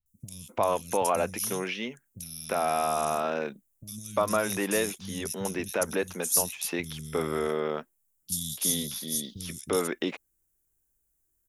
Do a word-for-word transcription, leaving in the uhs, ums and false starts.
par rapport à la technologie, tu as pas mal d'élèves qui ont des tablettes maintenant, tu sais, qui peuvent, qui, qui, qui peuvent écrire